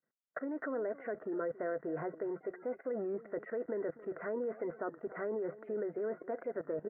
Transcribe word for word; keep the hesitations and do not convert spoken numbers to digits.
Clinical electrochemotherapy has been successfully used for treatment of cutaneous and subcutaneous tumors irrespective of their